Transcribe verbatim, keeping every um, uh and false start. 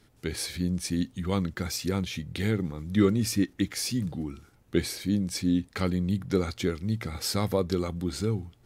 pe sfinții Ioan Casian și German, Dionisie Exigul, pe sfinții Calinic de la Cernica, Sava de la Buzău,